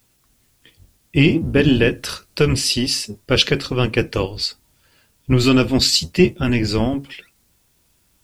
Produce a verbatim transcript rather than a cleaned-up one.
Et Belles-Lettres, tome six, page quatre-vingt-quatorze. Nous en avons cité un exemple.